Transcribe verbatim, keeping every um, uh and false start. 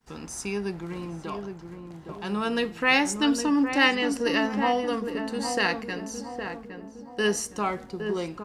See the green dot. And when they press them simultaneously and hold them for two seconds, they start to blink.